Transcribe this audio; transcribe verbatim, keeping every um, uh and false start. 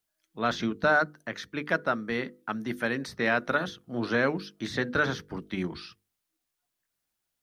La ciutat explica també amb diferents teatres, museus i centres esportius.